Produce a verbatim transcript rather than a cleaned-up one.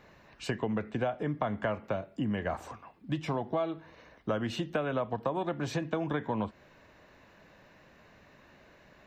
se convertirá en pancarta y megáfono. Dicho lo cual, la visita de la portavoz representa un reconocimiento